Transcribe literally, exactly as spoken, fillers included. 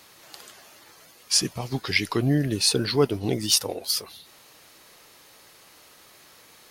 C'est par vous que j'ai connu les seules joies de mon existence.